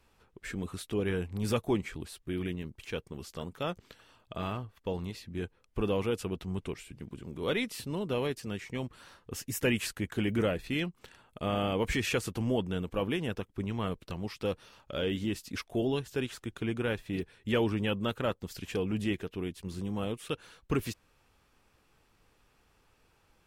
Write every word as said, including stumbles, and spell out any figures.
В общем, их история не закончилась с появлением печатного станка, а вполне себе продолжается. Об этом мы тоже сегодня будем говорить. Но давайте начнем с исторической каллиграфии. А, вообще сейчас это модное направление, я так понимаю, потому что а, есть и школа исторической каллиграфии. Я уже неоднократно встречал людей, которые этим занимаются, профессионально.